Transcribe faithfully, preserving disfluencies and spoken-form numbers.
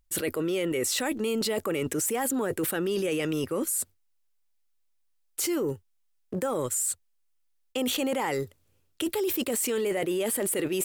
recomiendes Shark Ninja con entusiasmo a tu familia y amigos. dos. dos. En general, ¿qué calificación le darías al servicio